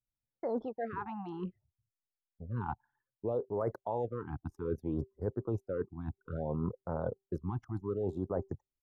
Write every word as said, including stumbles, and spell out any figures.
Thank you for having me. Yeah. Like, like all of our episodes, we typically start with um, uh, as much or as little as you'd like to